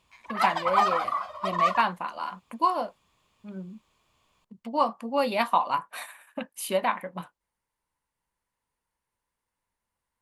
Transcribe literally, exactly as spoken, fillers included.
就感觉也也没办法了。不过，嗯，不过不过也好了，学点什么。